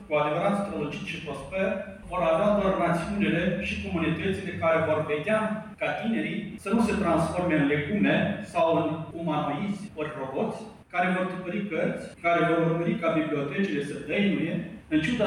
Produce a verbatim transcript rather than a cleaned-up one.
cu adevărat strălucit și prosper, vor avea doar națiunile și comunitățile care vor vedea ca tinerii să nu se transforme în legume sau în umanoizi ori roboți, care vor tipări cărți, care vor urmări ca bibliotecile să dăinuie, în ciuda